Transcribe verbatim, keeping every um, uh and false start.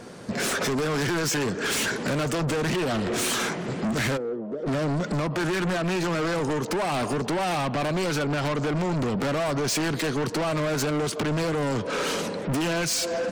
que tengo que decir, es una tontería. No, no pedirme a mí que me veo Courtois. Courtois para mí es el mejor del mundo, pero decir que Courtois no es en los primeros diez